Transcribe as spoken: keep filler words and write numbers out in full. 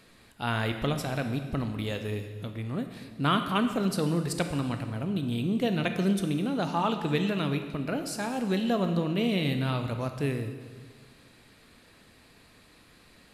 இப்போல்லாம் சாரை மீட் பண்ண முடியாது அப்படின்னு. நான் கான்ஃபரன்ஸை ஒன்றும் டிஸ்டர்ப் பண்ண மாட்டேன் மேடம், நீங்கள் எங்கே நடக்குதுன்னு சொன்னீங்கன்னா அந்த ஹாலுக்கு வெளில நான் வெயிட் பண்ணுறேன். சார் வெளில வந்தோடனே நான் அவரை பார்த்து